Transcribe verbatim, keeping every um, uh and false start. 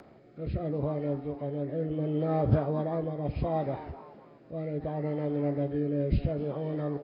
نسأله أن يرزقنا العلم النافع والعمل الصالح، وأن يجعلنا من الذين يستمعون